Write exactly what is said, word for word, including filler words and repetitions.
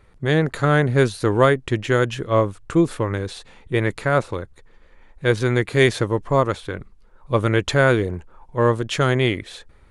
Mankind has the right to judge of truthfulness in a Catholic, as in the case of a Protestant, of an Italian, or of a Chinese.